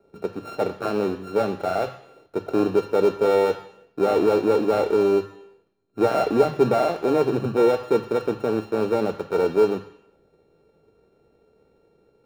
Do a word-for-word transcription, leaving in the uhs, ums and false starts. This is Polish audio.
w takich szarpanych drzemkach, to kurde stary, to ja, ja, ja, ja, y, ja, ja chyba, ja może, bo ja chcę trochę chciałem swoją żonę to porobić,